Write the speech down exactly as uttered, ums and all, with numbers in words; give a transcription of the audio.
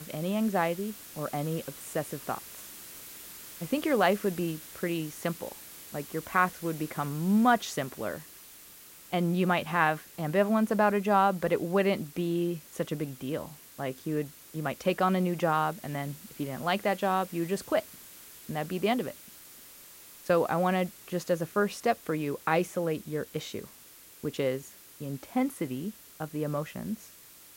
any anxiety or any obsessive thoughts. I think your life would be pretty simple. Like, your path would become much simpler. And you might have ambivalence about a job, but it wouldn't be such a big deal. Like, you would, you might take on a new job, and then if you didn't like that job, you would just quit. And that'd be the end of it. So I want to, just as a first step for you, isolate your issue, which is the intensity of the emotions